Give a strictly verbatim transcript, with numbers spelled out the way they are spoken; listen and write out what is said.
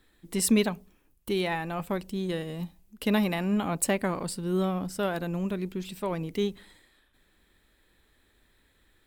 det smitter. Det er, når folk de, øh, kender hinanden og tagger og så videre, så er der nogen, der lige pludselig får en idé.